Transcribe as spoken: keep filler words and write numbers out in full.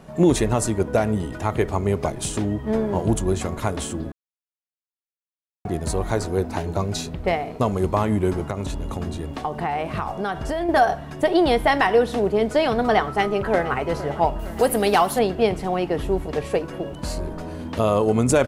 目前它是一个单椅，它可以旁边有摆书，嗯，哦，屋主很喜欢看书。点的时候开始会弹钢琴，对，那我们有帮他预留一个钢琴的空间。OK， 好，那真的这一年三百六十五天，真有那么两三天客人来的时候，我怎么摇身一变成为一个舒服的睡铺？是，呃，我们在